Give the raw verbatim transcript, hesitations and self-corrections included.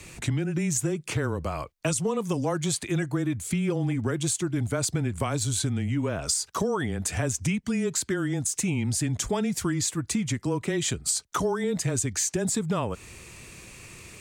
communities they care about. As one of the largest integrated fee-only registered investment advisors in the U S, Corient has deeply experienced teams in twenty-three strategic locations. Corient has extensive knowledge.